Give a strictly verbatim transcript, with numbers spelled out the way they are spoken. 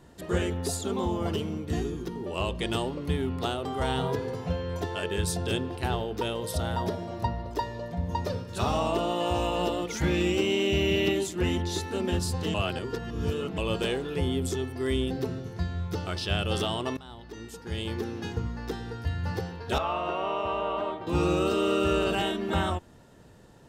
Breaks the morning dew, walking on new plowed ground, a distant cowbell sound. Tall trees reach the misty meadow, all of their leaves of green are shadows on a mountain stream. Dark wood and mountain